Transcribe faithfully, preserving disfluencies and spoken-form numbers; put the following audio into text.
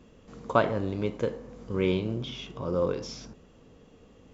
quite a limited range although it's